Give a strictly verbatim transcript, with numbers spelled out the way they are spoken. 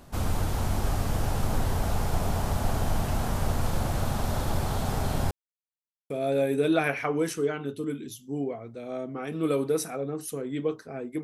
فده اللي هيحوشه يعني طول الاسبوع ده، مع انه لو داس على نفسه هيجيبك هيجيب